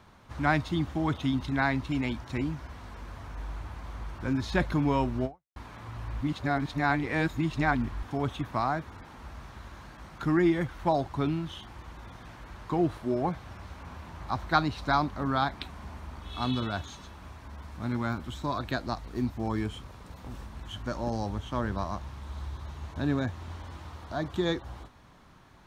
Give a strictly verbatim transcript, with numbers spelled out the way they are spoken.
nineteen fourteen to nineteen eighteen. Then the Second World War, nineteen forty-five. Korea, Falklands, Gulf War, Afghanistan, Iraq, and the rest. Anyway, I just thought I'd get that in for you. It's a bit all over, sorry about that. Anyway, thank you.